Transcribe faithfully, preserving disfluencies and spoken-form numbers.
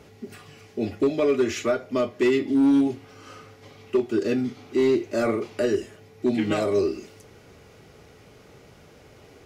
Und Bummerl, das schreibt man B U M M E R L. Bummerl. Genau.